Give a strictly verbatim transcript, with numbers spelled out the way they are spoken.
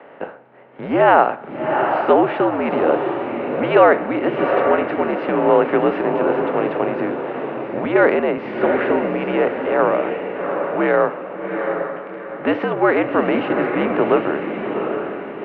Yeah, social media. We are, we, this is twenty twenty-two, well, if you're listening to this in twenty twenty-two, we are in a social media era where this is where information is being delivered.